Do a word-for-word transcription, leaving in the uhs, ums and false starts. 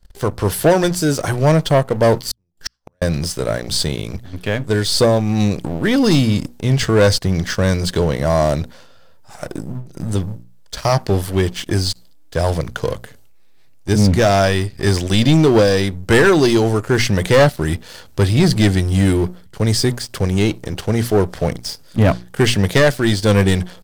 for performances, I want to talk about some trends that I'm seeing. Okay. There's some really interesting trends going on, uh, the top of which is Dalvin Cook. This mm. guy is leading the way, barely over Christian McCaffrey, but he's giving you twenty-six, twenty-eight, and twenty-four points. Yeah. Christian McCaffrey's done it in